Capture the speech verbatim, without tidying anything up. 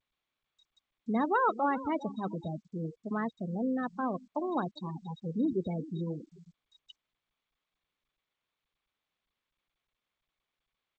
Na ba wa ƙawata jaka guda biyu kuma sannan na ba wa ƙanwata takalmi guda biyu.